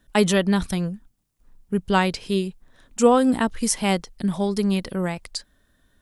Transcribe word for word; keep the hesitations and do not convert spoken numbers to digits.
"I dread nothing," replied he, drawing up his head and holding it erect.